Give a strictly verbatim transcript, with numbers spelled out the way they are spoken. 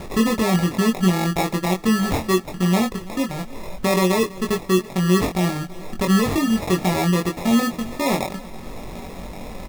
He began his new command by directing his fleet to the north of Cuba, where to wait for the fleet from New Spain, but missing his design, they determined to sail.